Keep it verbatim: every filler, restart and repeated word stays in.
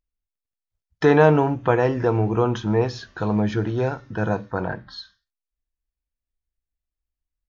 Tenen un parell de mugrons més que la majoria de ratpenats.